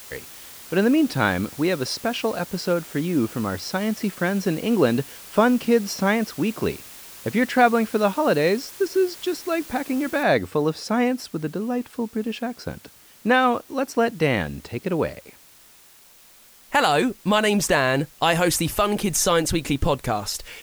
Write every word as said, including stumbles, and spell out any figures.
But in the meantime, we have a special episode for you from our sciencey friends in England, Fun Kids Science Weekly. If you're traveling for the holidays, this is just like packing your bag full of science with a delightful British accent. Now, let's let Dan take it away. Hello, my name's Dan. I host the Fun Kids Science Weekly podcast.